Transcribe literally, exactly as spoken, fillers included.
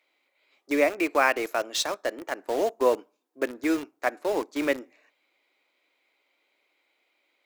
Dự án đi qua địa phận sáu tỉnh, thành phố gồm Bình Dương, Thành phố Hồ Chí Minh,